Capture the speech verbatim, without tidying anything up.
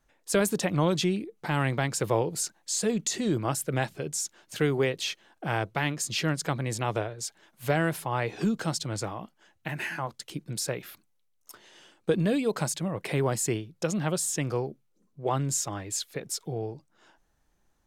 So as the technology powering banks evolves, so too must the methods through which uh, banks, insurance companies and others verify who customers are and how to keep them safe. But Know Your Customer, or K Y C, doesn't have a single one-size-fits-all